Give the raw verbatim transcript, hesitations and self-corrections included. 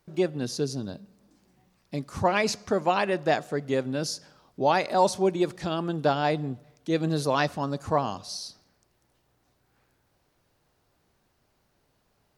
forgiveness, isn't it? And Christ provided that forgiveness. Why else would he have come and died and given his life on the cross?